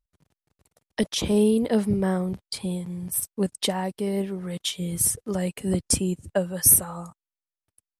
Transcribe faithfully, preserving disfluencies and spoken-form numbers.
A chain of mountains with jagged ridges like the teeth of a saw.